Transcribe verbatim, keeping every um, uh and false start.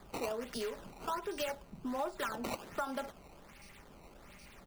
share with you how to get more plants from the